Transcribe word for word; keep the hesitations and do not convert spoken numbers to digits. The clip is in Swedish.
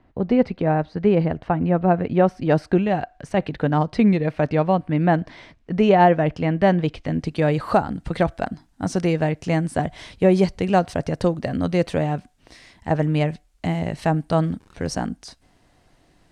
Och det tycker jag alltså, det är helt fint. Jag, behöver, jag, jag skulle säkert kunna ha tyngre för att jag har vant mig. Men det är verkligen, den vikten tycker jag är skön på kroppen. Alltså det är verkligen så här. Jag är jätteglad för att jag tog den. Och det tror jag är väl mer eh, femton procent.